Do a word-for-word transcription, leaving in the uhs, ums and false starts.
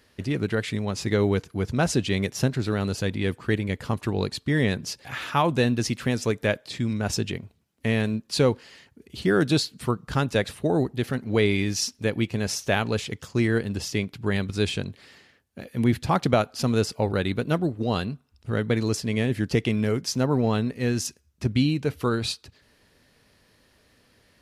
idea of the direction he wants to go with, with messaging, it centers around this idea of creating a comfortable experience. How then does he translate that to messaging? And so here are, just for context, four different ways that we can establish a clear and distinct brand position. And we've talked about some of this already, but number one, for everybody listening in, if you're taking notes, number one is to be the first